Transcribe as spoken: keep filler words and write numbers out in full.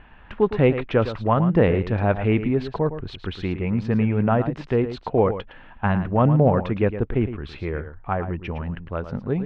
It will take just one day to have habeas corpus proceedings in a United States court, and one more to get the papers here, I rejoined pleasantly.